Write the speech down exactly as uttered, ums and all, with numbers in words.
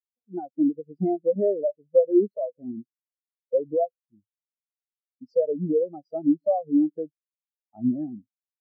not sin because his hands were hairy like his brother Esau's hands. They blessed him. He said, "Are you really my son Esau?" He answered, "I am."